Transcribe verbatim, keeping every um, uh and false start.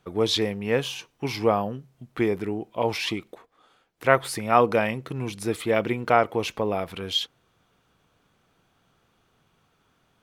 Trago as gêmeas, o João, o Pedro ou o Chico. Trago sim alguém que nos desafia a brincar com as palavras.